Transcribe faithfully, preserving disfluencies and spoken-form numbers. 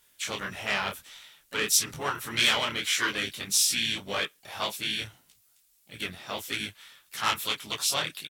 children have. But it's important for me, I want to make sure they can see what healthy, again, healthy conflict looks like